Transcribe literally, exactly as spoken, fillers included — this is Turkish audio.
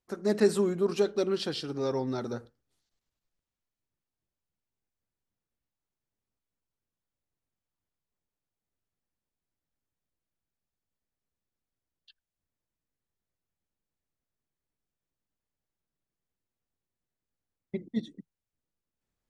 Artık ne tezi uyduracaklarını şaşırdılar onlar da.